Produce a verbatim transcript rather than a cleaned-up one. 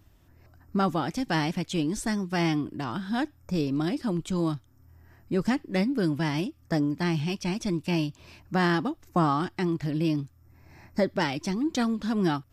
Màu vỏ trái vải phải chuyển sang vàng đỏ hết thì mới không chua. Du khách đến vườn vải, tận tay hái trái trên cây và bóc vỏ ăn thử liền. Thịt vải trắng trong thơm ngọt,